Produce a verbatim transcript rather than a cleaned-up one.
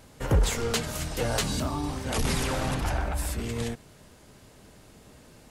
The truth, yeah, I know that we all have fear.